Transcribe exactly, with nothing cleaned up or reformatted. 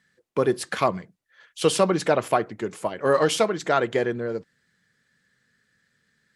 but it's coming. So somebody's got to fight the good fight, or, or somebody's got to get in there.